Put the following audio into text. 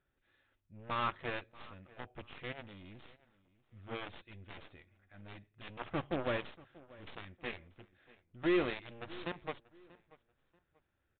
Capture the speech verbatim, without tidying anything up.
markets and opportunities versus investing, and they, they're not always the same thing. But really, in the simplest